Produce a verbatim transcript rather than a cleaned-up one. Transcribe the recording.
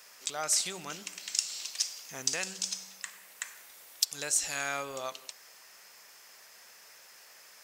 class human, and then let's have uh,